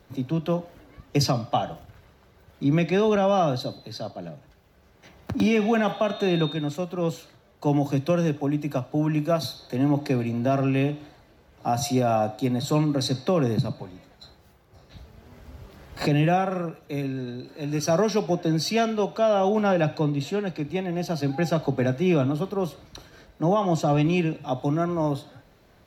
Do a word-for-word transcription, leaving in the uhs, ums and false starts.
instituto es amparo. Y me quedó grabada esa, esa palabra. Y es buena parte de lo que nosotros, como gestores de políticas públicas, tenemos que brindarle hacia quienes son receptores de esas políticas. Generar el, el desarrollo potenciando cada una de las condiciones que tienen esas empresas cooperativas. Nosotros no vamos a venir a ponernos